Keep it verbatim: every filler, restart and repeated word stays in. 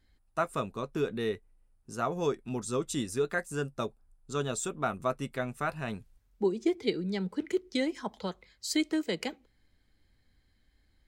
Tác phẩm có tựa đề Giáo hội một dấu chỉ giữa các dân tộc do Nhà xuất bản Vatican phát hành. Buổi giới thiệu nhằm khuyến khích giới học thuật suy tư về cách